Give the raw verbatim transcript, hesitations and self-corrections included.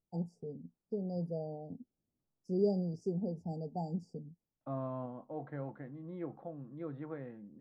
半裙，就那种职业女性会穿的半裙。呃，OK OK，你你有空，你有机会